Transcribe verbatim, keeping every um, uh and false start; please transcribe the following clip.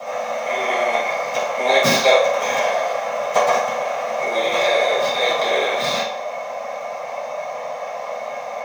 Next up, we have